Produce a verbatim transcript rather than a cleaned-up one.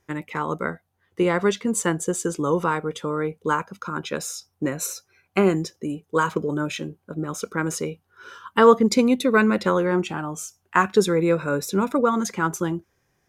schizophrenic caliber. The average consensus is low vibratory, lack of consciousness, and the laughable notion of male supremacy. I will continue to run my Telegram channels, act as radio host, and offer wellness counseling